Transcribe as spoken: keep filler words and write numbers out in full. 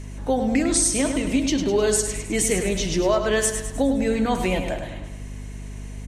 com mil cento e vinte e duas e servente de obras com mil e noventa.